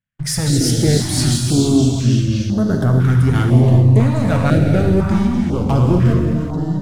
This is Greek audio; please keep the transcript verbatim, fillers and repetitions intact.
ξέρεις, σκέψεις του «Μα να κάνω κάτι άλλο». Έλεγα πάντα ότι